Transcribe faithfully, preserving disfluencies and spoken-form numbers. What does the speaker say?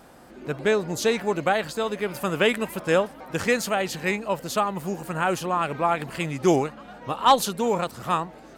Dat beeld moet zeker worden bijgesteld. Ik heb het van de week nog verteld. De grenswijziging of de samenvoeging van Huizen, Laren en Blarikum ging niet door. Maar als het door had gegaan,